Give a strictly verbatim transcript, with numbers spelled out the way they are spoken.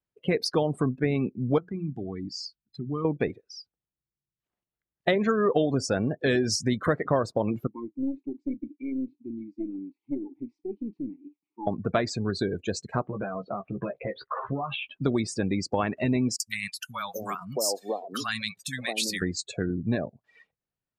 Cap's gone from being whipping boys to world beaters. Andrew Alderson is the cricket correspondent for both National T V and the New Zealand Herald. He's speaking to me from the Basin Reserve just a couple of hours after the Black Caps crushed the West Indies by an innings and twelve runs, twelve runs claiming the two-match series two nil.